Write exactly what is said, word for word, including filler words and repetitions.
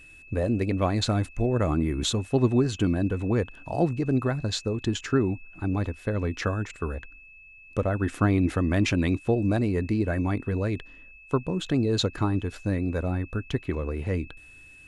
Then the advice I've poured on you, so full of wisdom and of wit, all given gratis though 'tis true, I might have fairly charged for it. But I refrained from mentioning full many a deed I might relate, for boasting is a kind of thing that I particularly hate.